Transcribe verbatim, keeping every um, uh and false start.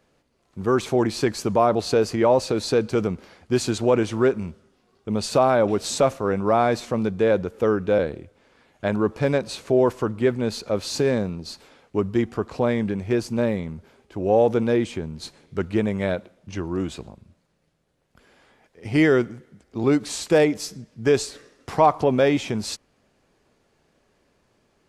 In verse forty-six, the Bible says, He also said to them, This is what is written, the Messiah would suffer and rise from the dead the third day, and repentance for forgiveness of sins would be proclaimed in His name to all the nations, beginning at Jerusalem. Here, Luke states this proclamation